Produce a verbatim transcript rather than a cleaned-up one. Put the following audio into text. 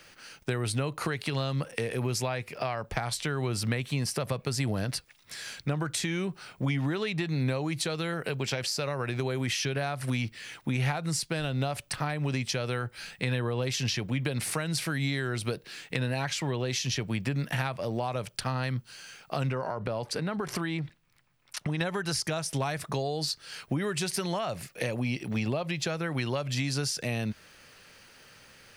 There was no curriculum. It was like our pastor was making stuff up as he went. Number two, we really didn't know each other, which I've said already, the way we should have. We we hadn't spent enough time with each other in a relationship. We'd been friends for years, but in an actual relationship, we didn't have a lot of time under our belts. And number three, we never discussed life goals. We were just in love. We we loved each other. We loved Jesus, and